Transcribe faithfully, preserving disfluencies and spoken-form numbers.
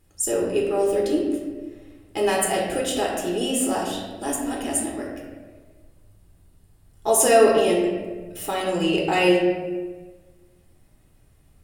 So April thirteenth, and that's at twitch.tv slash Last Podcast Network. Also, and finally, I